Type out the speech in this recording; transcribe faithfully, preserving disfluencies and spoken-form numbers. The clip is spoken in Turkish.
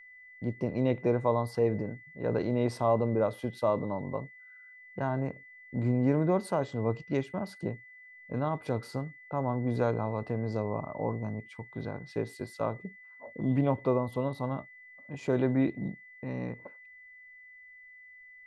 Gittin inekleri falan sevdin ya da ineği sağdın, biraz süt sağdın ondan. Yani gün yirmi dört saat, şimdi vakit geçmez ki. E ne yapacaksın? Tamam, güzel hava, temiz hava, organik, çok güzel, sessiz, sakin. Bir noktadan sonra sana şöyle bir e,